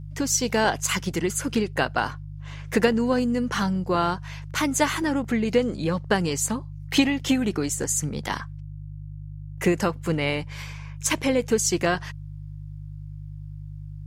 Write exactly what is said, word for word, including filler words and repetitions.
토씨가 자기들을 속일까봐 그가 누워있는 방과 판자 하나로 분리된 옆방에서 귀를 기울이고 있었습니다. 그 덕분에 차펠레토 씨가